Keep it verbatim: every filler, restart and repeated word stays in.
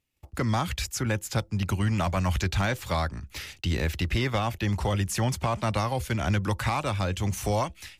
Gemacht. Zuletzt hatten die Grünen aber noch Detailfragen. Die F D P warf dem Koalitionspartner daraufhin eine Blockadehaltung vor.